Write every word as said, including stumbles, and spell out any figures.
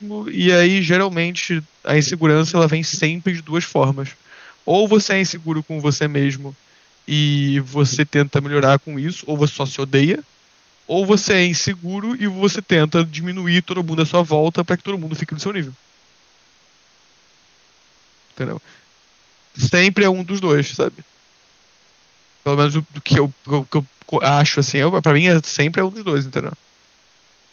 e aí geralmente a insegurança ela vem sempre de duas formas. Ou você é inseguro com você mesmo e você tenta melhorar com isso, ou você só se odeia, ou você é inseguro e você tenta diminuir todo mundo à sua volta para que todo mundo fique no seu nível. Entendeu? Sempre é um dos dois, sabe? Pelo menos o que eu, o que eu acho, assim, eu, pra mim é sempre é um dos dois, entendeu?